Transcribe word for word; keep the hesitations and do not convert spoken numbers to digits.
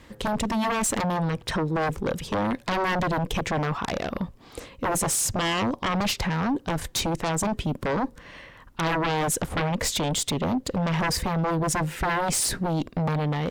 came to the U S, I mean like to live, live here, I landed in Kidron, Ohio. It was a small Amish town of two thousand people. I was a foreign exchange student, and my host family was a very sweet Mennonite